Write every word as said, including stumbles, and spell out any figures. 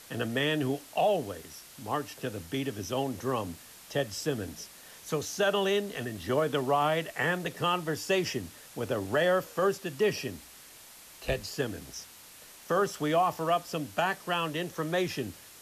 and a man who always marched to the beat of his own drum, Ted Simmons. So settle in and enjoy the ride and the conversation with a rare first edition, Ted Simmons. First, we offer up some background information